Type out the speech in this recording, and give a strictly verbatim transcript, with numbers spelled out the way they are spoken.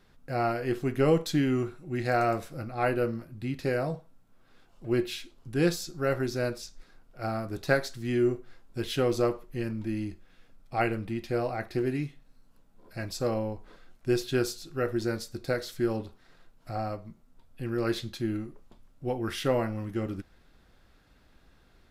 Uh, if we go to, we have an item detail, which this represents uh, the text view that shows up in the item detail activity. And so this just represents the text field um, in relation to what we're showing when we go to the